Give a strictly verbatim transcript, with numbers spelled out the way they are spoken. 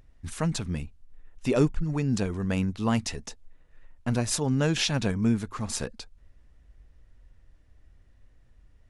In front of me, the open window remained lighted, and I saw no shadow move across it.